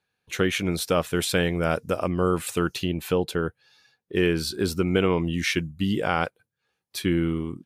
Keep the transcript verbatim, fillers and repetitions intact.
filtration and stuff, they're saying that the a MERV thirteen filter is is the minimum you should be at to